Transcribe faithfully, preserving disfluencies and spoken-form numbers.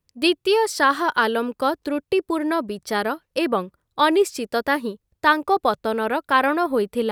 ଦ୍ୱିତୀୟ ଶାହ ଆଲମଙ୍କ ତ୍ରୁଟିପୂର୍ଣ୍ଣ ବିଚାର ଏବଂ ଅନିଶ୍ଚିତତା ହିଁ ତାଙ୍କ ପତନର କାରଣ ହୋଇଥିଲା ।